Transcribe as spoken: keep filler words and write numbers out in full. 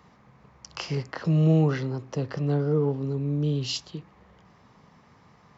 как можно так на ровном месте